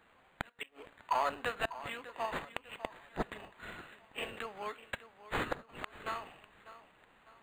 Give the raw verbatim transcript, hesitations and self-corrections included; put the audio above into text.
on the value of in the world now.